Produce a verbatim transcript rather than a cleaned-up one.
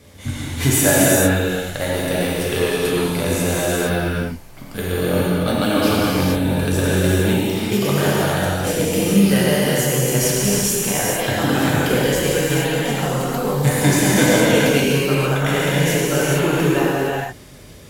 Hiszen egyetlenítők ezzel nagyon sok mindennek ezzel előzni. Igen, hát egyébként minden rendezvényhez pénzt kell. Amikor kérdezték, hogy nyertetek autót, hiszen egy végén van a rendezvényben a kultúrával.